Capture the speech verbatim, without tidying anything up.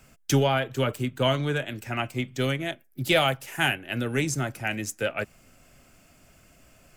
Do I do I keep going with it, and can I keep doing it? Yeah, I can. And the reason I can is that I